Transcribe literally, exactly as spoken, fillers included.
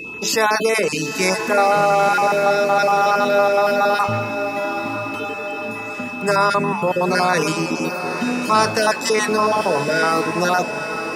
車で行けたなんもない畑の真ん中